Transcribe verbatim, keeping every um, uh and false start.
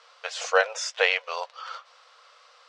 His friend Stable.